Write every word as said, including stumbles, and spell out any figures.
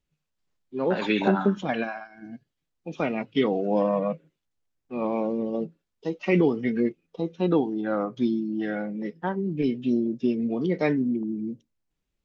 Nó Tại vì không không là phải là không phải là kiểu ờ, ờ, thay thay đổi vì người thay thay đổi ờ, vì ờ, người khác, vì vì vì muốn người ta nhìn mình